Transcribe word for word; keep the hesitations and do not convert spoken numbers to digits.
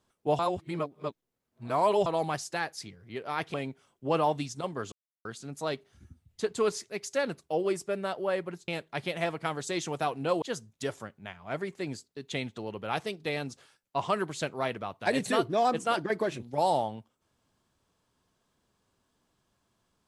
Well, how, you know, now I don't have all my stats here. I can what all these numbers are first. And it's like, to, to an extent, it's always been that way, but it can't, I can't have a conversation without knowing. It's just different now. Everything's changed a little bit. I think Dan's one hundred percent right about that. I did it's too. Not, no, I'm, it's not great question. Wrong.